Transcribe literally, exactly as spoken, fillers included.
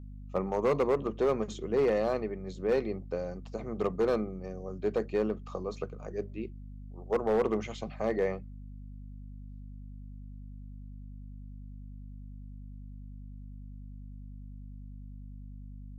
فالموضوع ده برضه بتبقى مسؤولية يعني بالنسبة لي. انت انت تحمد ربنا ان والدتك هي اللي بتخلص لك الحاجات دي، والغربة برضه مش احسن حاجة يعني.